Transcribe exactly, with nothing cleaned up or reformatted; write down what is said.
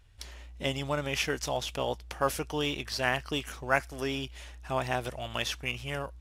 And you want to make sure it's all spelled perfectly, exactly, correctly, how I have it on my screen here.